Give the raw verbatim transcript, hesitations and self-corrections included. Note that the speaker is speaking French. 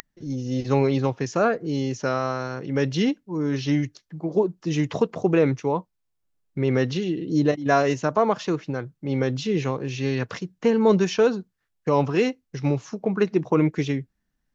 Ils, ils ont, ils ont fait ça et ça, il m'a dit, euh, j'ai eu gros, j'ai eu trop de problèmes, tu vois. Mais il m'a dit, il a, il a, et ça n'a pas marché au final. Mais il m'a dit, genre, j'ai appris tellement de choses qu'en vrai, je m'en fous complètement des problèmes que j'ai eus.